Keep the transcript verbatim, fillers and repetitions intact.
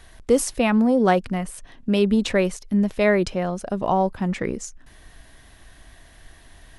This family likeness may be traced in the fairy tales of all countries.